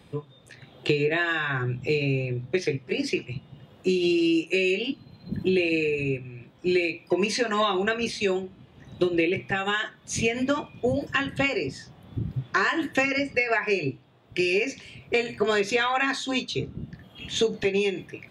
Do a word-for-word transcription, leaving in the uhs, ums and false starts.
que era eh, pues el príncipe, y él le, le comisionó a una misión donde él estaba siendo un alférez, alférez de bajel, que es, el, como decía ahora, switcher, subteniente.